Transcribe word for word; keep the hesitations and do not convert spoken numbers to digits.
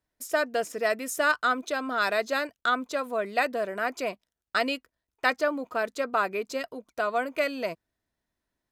दिसा दसऱ्या दिसा आमच्या म्हाराजान आमच्या व्हडल्या धरणाचें आनीक ताच्या मुखारचे बागेचें उक्तावण केल्लें.